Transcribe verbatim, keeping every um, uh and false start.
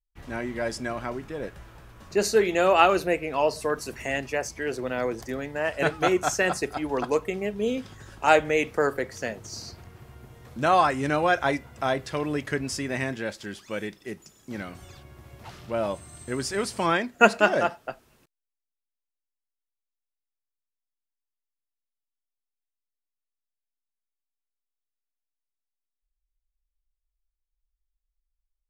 Now you guys know how we did it. Just so you know, I was making all sorts of hand gestures when I was doing that, and it made sense if you were looking at me. I made perfect sense. No, I, you know what? I, I totally couldn't see the hand gestures, but it, it you know, well, it was, it was fine. It was good.